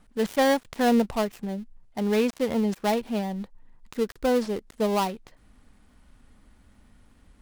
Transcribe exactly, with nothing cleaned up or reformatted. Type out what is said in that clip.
The sheriff turned the parchment and raised it in his right hand to expose it to the light.